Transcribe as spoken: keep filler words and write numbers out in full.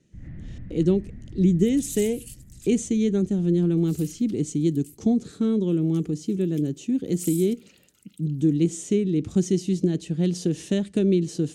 Et donc, l'idée, c'est essayer d'intervenir le moins possible, essayer de contraindre le moins possible la nature, essayer de laisser les processus naturels se faire comme ils se